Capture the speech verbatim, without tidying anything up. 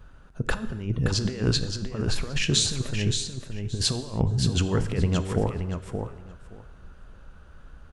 Accompanied, as it is, by the Thrush's Symphony, this alone is worth getting up for.